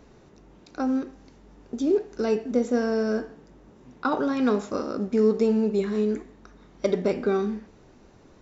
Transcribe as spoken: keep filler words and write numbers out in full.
um do you like there's a outline of a building behind at the background